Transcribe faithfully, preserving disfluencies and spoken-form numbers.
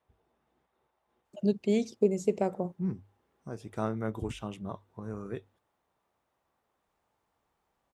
Un autre pays qu'ils connaissaient pas, quoi. Hmm. Ouais, c'est quand même un gros changement. Oui, oui, oui.